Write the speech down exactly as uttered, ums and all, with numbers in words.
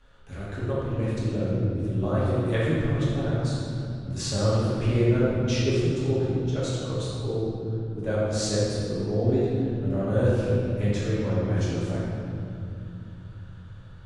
But I could not be left alone, with life in every part of the house, and the sound of the piano and cheerful talking just across the hall, without the sense of the morbid and unearthly entering my matter-of-fact